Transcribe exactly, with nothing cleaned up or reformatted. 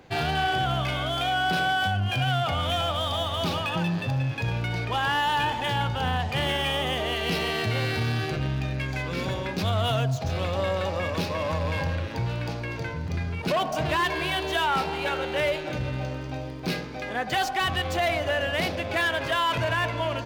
I just got to tell you that it ain't the kind of job that I'd want to